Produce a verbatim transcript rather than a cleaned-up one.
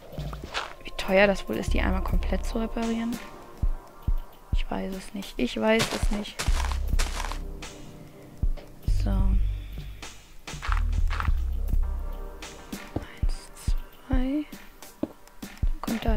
Wie teuer das wohl ist, die einmal komplett zu reparieren? Ich weiß es nicht. Ich weiß es nicht. So. Eins, zwei. Dann kommt da